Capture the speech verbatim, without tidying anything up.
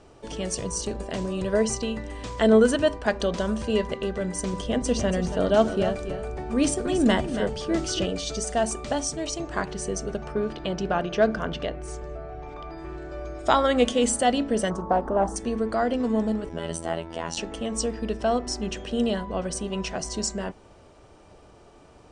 Cancer Institute with Emory University, and Elizabeth Prechtel-Dunphy of the Abramson Cancer Center in Philadelphia recently met for a peer exchange to discuss best nursing practices with approved antibody-drug conjugates. Following a case study presented by Gillespie regarding a woman with metastatic gastric cancer who develops neutropenia while receiving trastuzumab